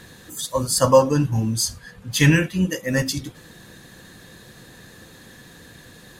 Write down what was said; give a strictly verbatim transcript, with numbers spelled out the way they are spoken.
of the suburban homes, generating the energy to